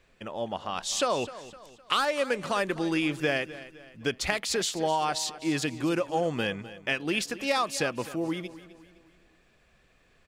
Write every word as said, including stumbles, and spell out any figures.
in Omaha. So I am inclined to believe that the Texas loss is a good omen, at least at the outset, before we